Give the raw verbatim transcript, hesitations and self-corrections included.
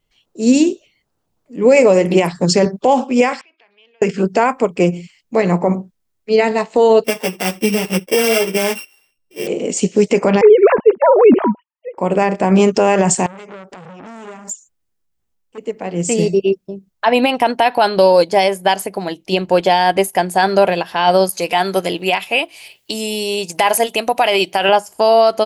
y luego del viaje, o sea, el post viaje también lo disfrutás porque, bueno, con, mirás las fotos, compartís los recuerdos, eh, si fuiste con alguien, recordar también todas las anécdotas vividas. ¿Qué te parece? Sí, a mí me encanta cuando ya es darse como el tiempo, ya descansando, relajados, llegando del viaje y darse el tiempo para editar las fotos